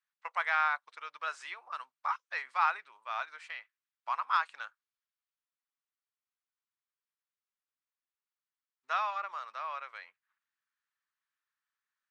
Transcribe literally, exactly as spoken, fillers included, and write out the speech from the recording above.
propagar a cultura do Brasil, mano, pá, é válido, válido, Xen. Pau na máquina. Da hora, mano, da hora, velho.